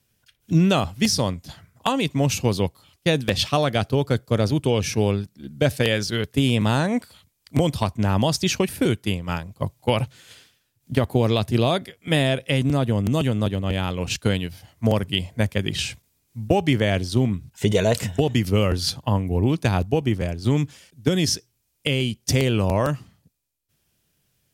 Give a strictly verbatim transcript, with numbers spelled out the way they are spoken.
Na, viszont, amit most hozok, kedves hallgatók, akkor az utolsó befejező témánk, mondhatnám azt is, hogy fő témánk akkor gyakorlatilag, mert egy nagyon-nagyon-nagyon ajánlós könyv, Morgi, neked is. Bobbyverzum. Figyelek. Bobbyverse angolul, tehát Bobbyverzum. Dennis A. Taylor